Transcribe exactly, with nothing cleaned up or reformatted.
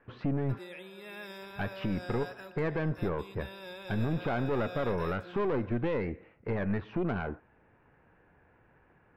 a Cipro e ad Antiochia, annunciando la parola solo ai giudei e a nessun altro.